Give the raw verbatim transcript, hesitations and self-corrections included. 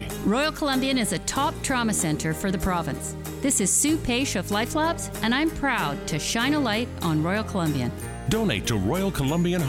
Royal Columbian is a top trauma center for the province. This is Sue Paish of Life Labs, and I'm proud to shine a light on Royal Columbian. Donate to Royal Columbian